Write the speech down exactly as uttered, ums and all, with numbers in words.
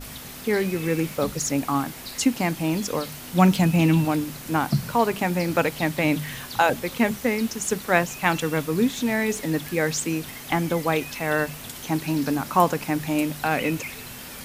Here you're really focusing on two campaigns, or one campaign and one not called a campaign, but a campaign. Uh, the campaign to suppress counter-revolutionaries in the P R C and the White Terror campaign, but not called a campaign, uh, in